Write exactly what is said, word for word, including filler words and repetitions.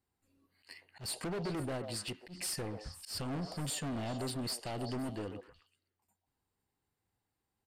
As probabilidades de pixel são condicionadas no estado do modelo.